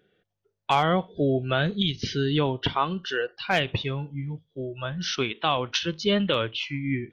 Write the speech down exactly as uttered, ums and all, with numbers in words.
而虎门一词又常指太平与虎门水道之间的区域。